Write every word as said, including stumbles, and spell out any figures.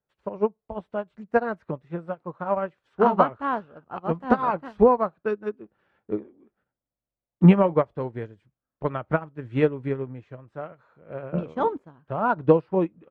stworzył postać literacką. Ty się zakochałaś w słowach. Awatarze, w awatarze, tak, tak, w słowach. Nie mogła w to uwierzyć. Po naprawdę wielu, wielu miesiącach. Miesiącach? Tak, doszło,